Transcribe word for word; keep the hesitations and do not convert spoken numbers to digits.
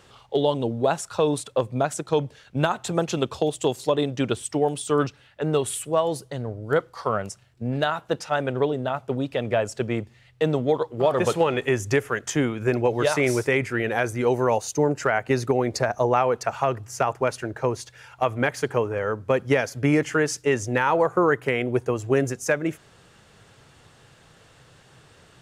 along the west coast of Mexico, not to mention the coastal flooding due to storm surge and those swells and rip currents. Not the time and really not the weekend, guys, to be in the water. water this but, one is different, too, than what we're yes. seeing with Adrian, as the overall storm track is going to allow it to hug the southwestern coast of Mexico there. But, yes, Beatrice is now a hurricane with those winds at seventy.